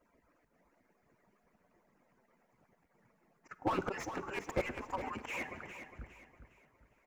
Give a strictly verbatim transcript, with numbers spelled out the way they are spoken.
Сколько стоит твоя помощь?